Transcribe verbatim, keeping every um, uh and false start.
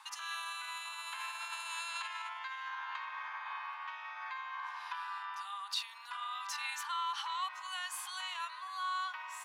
Don't you notice how hopelessly I'm lost?